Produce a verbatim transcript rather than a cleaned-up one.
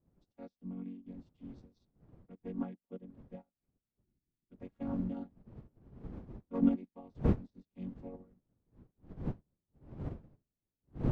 testimony against Jesus, that they might put him to death. But they found none, though many false witnesses came forward.